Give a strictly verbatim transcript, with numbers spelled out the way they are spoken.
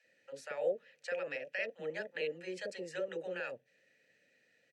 Tháng sáu, chắc là mẹ Tết muốn nhắc đến vi chất dinh dưỡng đúng không nào?